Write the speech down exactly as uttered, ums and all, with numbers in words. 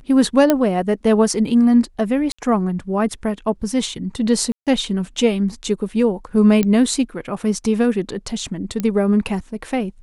He was well aware that there was in England a very strong and widespread opposition to the succession of James, Duke of York, who made no secret of his devoted attachment to the Roman Catholic faith.